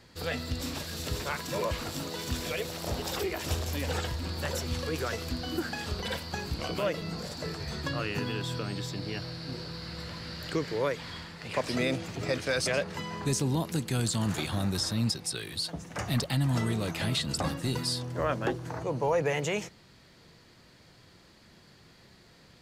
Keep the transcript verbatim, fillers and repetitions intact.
Okay. Right. Oh, got him. There we go. There we go. That's it. We got him. Good boy. Oh yeah, a bit of swelling just in here. Good boy. Pop him in, head first. Got it. There's a lot that goes on behind the scenes at zoos, and animal relocations like this. All right, mate. Good boy, Benji.